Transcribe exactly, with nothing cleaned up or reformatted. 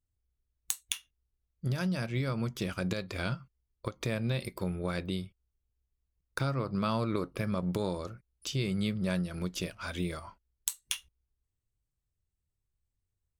Nyanya aryo mucek adada otene i kom wadi. Karot ma olutte mabor tye i nyim nyanya mucek aryo.